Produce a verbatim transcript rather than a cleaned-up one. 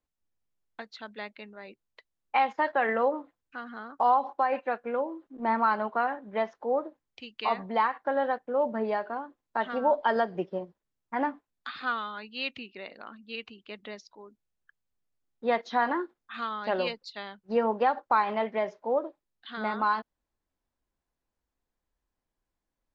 अच्छा, black and white. ऐसा कर लो, हाँ हाँ। ऑफ वाइट रख लो मेहमानों का ड्रेस कोड, ठीक और है। ब्लैक कलर रख लो भैया का, ताकि वो हाँ अलग दिखे, है ना? हाँ, ये ठीक रहेगा, ये ठीक है ड्रेस कोड। ये अच्छा है ना? हाँ ये चलो, अच्छा है। ये हो गया फाइनल ड्रेस कोड। हाँ। मेहमान